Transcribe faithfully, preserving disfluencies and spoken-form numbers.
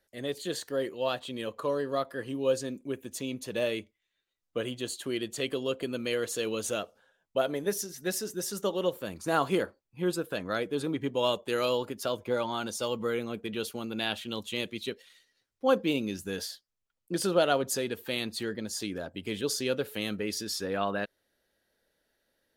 And it's just great watching, you know, Corey Rucker, he wasn't with the team today, but he just tweeted, take a look in the mirror, say what's up. But I mean, this is, this is, this is the little things. Now here, here's the thing, right? There's going to be people out there, oh, look at South Carolina celebrating like they just won the national championship. Point being is this, this is what I would say to fans who are going to see that, because you'll see other fan bases say all that.